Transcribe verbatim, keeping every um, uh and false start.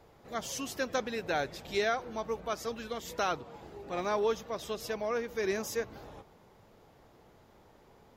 a sustentabilidade, que é uma preocupação do nosso estado. O Paraná hoje passou a ser a maior referência